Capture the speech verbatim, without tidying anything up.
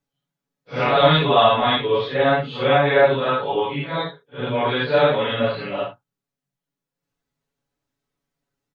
Tratamendua amaitu ostean, zoran geratutako botikak mordetzea gomendatzen da.